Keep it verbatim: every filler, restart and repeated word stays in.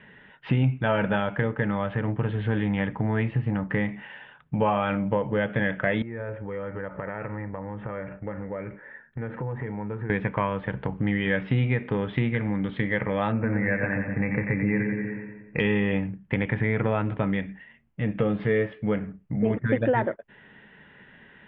Sí, la verdad creo que no va a ser un proceso lineal como dice, sino que va- va- voy a tener caídas, voy a volver a pararme, vamos a ver. Bueno, igual no es como si el mundo se hubiese acabado, ¿cierto? Mi vida sigue, todo sigue, el mundo sigue rodando, mi vida también tiene que seguir, eh, tiene que seguir rodando también. Entonces, bueno, Sí, muchas sí, gracias. claro.